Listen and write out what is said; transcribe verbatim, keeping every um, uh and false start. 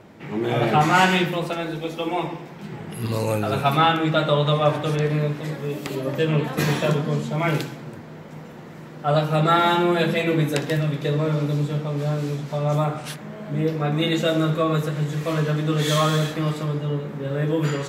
הלחמה מפרסמת את זה בשלמה. הלחמה הייתה תורת ואהבתו ובתנו לקצת אישה בכל שמיים. הלחמה יחינו ויצדקנו וקרבנו ונדמו שלך וגם שלך רבה. מגדיל ישב נרקו וצריך לשלחו לדוד ולגרוע ולתקים עכשיו ודרבו ודרשו